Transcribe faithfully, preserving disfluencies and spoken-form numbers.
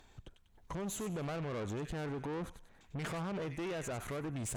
کنسول به من مراجعه کرد و گفت میخواهم عده‌ای از افراد بی